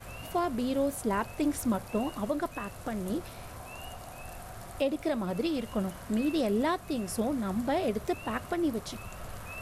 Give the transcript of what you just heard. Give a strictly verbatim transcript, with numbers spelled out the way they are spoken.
Sofa பீரோ slab things மட்டும் அவங்க back பண்ணி எடுக்கிற மாதிரி இருக்கணும். மீதி எல்லா திங்ஸும் நம்ம எடுத்து பேக் பண்ணி வச்சு